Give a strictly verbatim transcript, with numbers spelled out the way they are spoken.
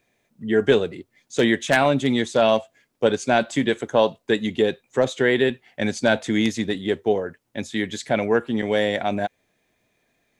your ability. So you're challenging yourself, but it's not too difficult that you get frustrated, and it's not too easy that you get bored. And so you're just kind of working your way on that